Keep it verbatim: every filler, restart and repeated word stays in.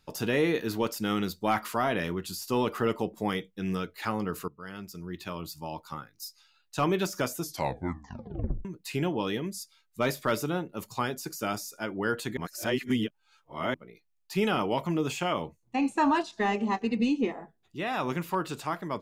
Today is what's known as Black Friday, which is still a critical point in the calendar for brands and retailers of all kinds. To help me discuss this topic, Tina Williams, Vice President of Client Success at Where to Go. Tina, welcome to the show. Thanks so much, Greg. Happy to be here. Yeah, looking forward to talking about